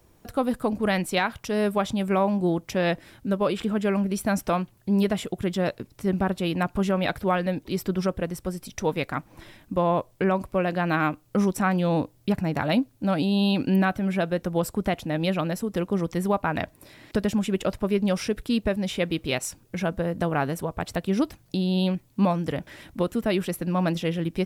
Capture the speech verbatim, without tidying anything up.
W dodatkowych konkurencjach, czy właśnie w longu, czy, no bo jeśli chodzi o long distance, to nie da się ukryć, że tym bardziej na poziomie aktualnym jest tu dużo predyspozycji człowieka, bo long polega na rzucaniu jak najdalej, no i na tym, żeby to było skuteczne, mierzone są tylko rzuty złapane. To też musi być odpowiednio szybki i pewny siebie pies, żeby dał radę złapać taki rzut i mądry, bo tutaj już jest ten moment, że jeżeli pies